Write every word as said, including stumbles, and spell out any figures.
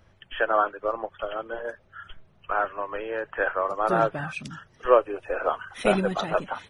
شنوندگان محترم برنامه تهران من از رادیو تهران. خیلی متشکرم.